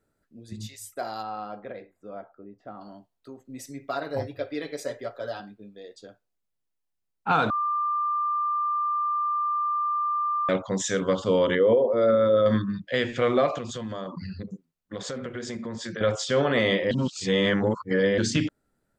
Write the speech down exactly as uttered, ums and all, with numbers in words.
musicista grezzo, ecco, diciamo. Tu mi, mi pare oh. di capire che sei più accademico invece. Ah, al conservatorio ehm, e fra l'altro insomma l'ho sempre preso in considerazione e temo che sì,